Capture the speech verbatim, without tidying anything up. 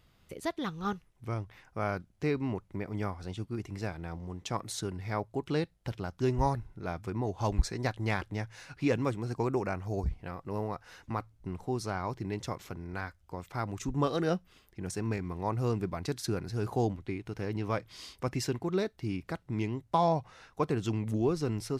sẽ rất là ngon. Vâng, và thêm một mẹo nhỏ dành cho quý vị thính giả nào muốn chọn sườn heo cốt lết thật là tươi ngon là với màu hồng sẽ nhạt nhạt nha. Khi ấn vào chúng ta sẽ có cái độ đàn hồi đó, đúng không ạ? Mặt khô ráo thì nên chọn phần nạc có pha một chút mỡ nữa thì nó sẽ mềm và ngon hơn. Về bản chất sườn nó sẽ hơi khô một tí, tôi thấy là như vậy. Và thịt sườn cốt lết thì cắt miếng to, có thể là dùng búa dần sơ